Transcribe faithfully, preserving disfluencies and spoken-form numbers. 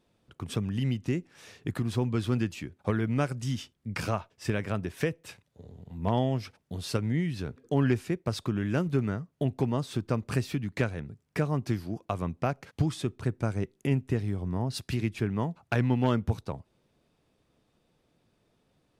que nous sommes limités et que nous avons besoin de Dieu. Alors le mardi gras, c'est la grande fête. On mange, on s'amuse. On le fait parce que le lendemain, on commence ce temps précieux du carême. quarante jours avant Pâques pour se préparer intérieurement, spirituellement, à un moment important.